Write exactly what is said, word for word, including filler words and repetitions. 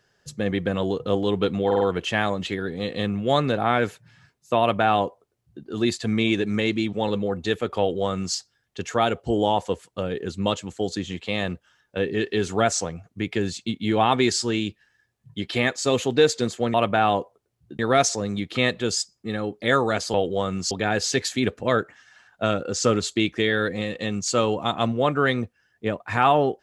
it's maybe been a, a little bit more of a challenge here. And one that I've thought about, at least to me, that may be one of the more difficult ones to try to pull off of uh, as much of a full season as you can uh, is wrestling, because you obviously, you can't social distance when you're about your wrestling. You can't just, you know, air wrestle ones guys six feet apart, uh, so to speak there. And, and so I'm wondering, you know, how